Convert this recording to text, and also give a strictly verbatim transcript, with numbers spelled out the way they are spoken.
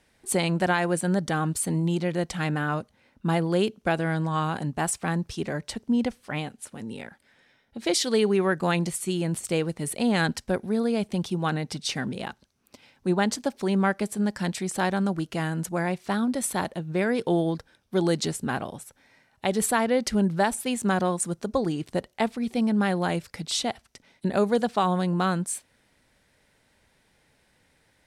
saying that I was in the dumps and needed a timeout, my late brother-in-law and best friend Peter took me to France one year. Officially, we were going to see and stay with his aunt, but really I think he wanted to cheer me up. We went to the flea markets in the countryside on the weekends where I found a set of very old religious medals. I decided to invest these medals with the belief that everything in my life could shift. And over the following months,